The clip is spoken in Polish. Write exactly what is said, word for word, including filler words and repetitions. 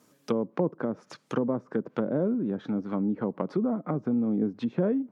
To podcast probasket kropka p l. Ja się nazywam Michał Pacuda, a ze mną jest dzisiaj